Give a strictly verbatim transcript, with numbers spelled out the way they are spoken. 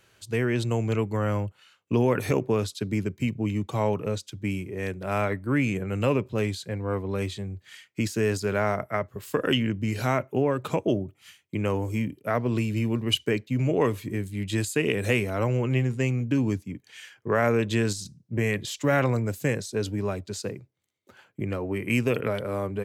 There is no middle ground. Lord, help us to be the people you called us to be. And I agree. In another place in Revelation, he says that I, I prefer you to be hot or cold. You know, he I believe he would respect you more if, if you just said, hey, I don't want anything to do with you. Rather just being straddling the fence, as we like to say. You know, we're either like um